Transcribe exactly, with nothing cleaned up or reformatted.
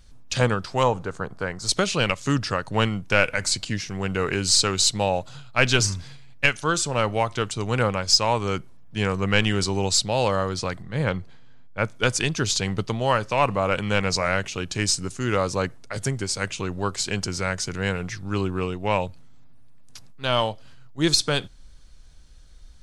ten or twelve different things, especially on a food truck when that execution window is so small. I just, mm. at first when I walked up to the window and I saw the, you know, the menu is a little smaller, I was like, man, that that's interesting. But the more I thought about it, and then as I actually tasted the food, I was like, I think this actually works into Zach's advantage really, really well. Now, we have spent